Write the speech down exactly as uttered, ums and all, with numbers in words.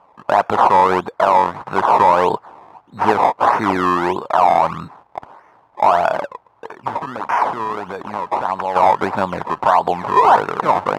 episode of the show just to, um, uh, just to make sure that, you know, it sounds like all these numbers are problems or something.